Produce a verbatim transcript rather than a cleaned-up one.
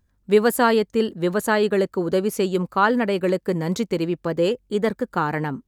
விவசாயத்தில் விவசாயிகளுக்கு உதவி செய்யும் கால்நடைகளுக்கு நன்றி தெரிவிப்பதே இதற்குக் காரணம்.